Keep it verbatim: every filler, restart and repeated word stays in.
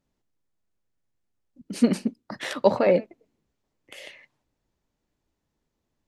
Ojo, eh.